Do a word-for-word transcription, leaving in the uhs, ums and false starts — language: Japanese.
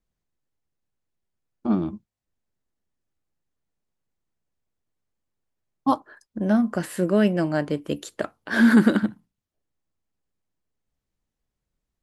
うん。あ、なんかすごいのが出てきた。